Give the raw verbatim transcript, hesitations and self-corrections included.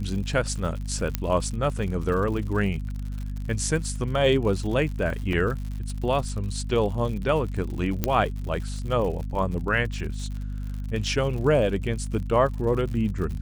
and chestnuts had lost nothing of their early green, and since the May was late that year, its blossoms still hung delicately white like snow upon the branches, and shone red against the dark rhododendron